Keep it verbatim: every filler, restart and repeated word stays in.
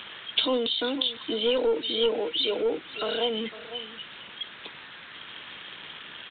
trente-cinq zéro zéro zéro Rennes.